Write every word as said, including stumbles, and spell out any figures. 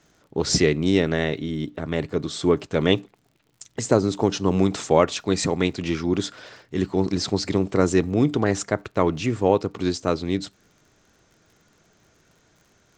Oceania, né, e América do Sul aqui também. Estados Unidos continua muito forte com esse aumento de juros. Ele, eles conseguiram trazer muito mais capital de volta para os Estados Unidos